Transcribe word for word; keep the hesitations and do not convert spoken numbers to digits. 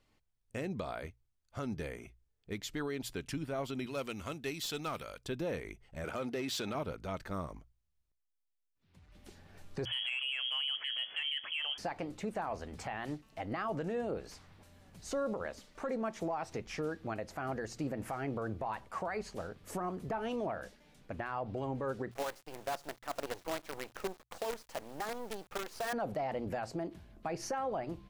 And by Hyundai. Experience the two thousand eleven Hyundai Sonata today at Hyundai Sonata dot com. The second, two thousand ten, and now the news. Cerberus pretty much lost its shirt when its founder Steven Feinberg bought Chrysler from Daimler. But now Bloomberg reports the investment company is going to recoup close to ninety percent of that investment by selling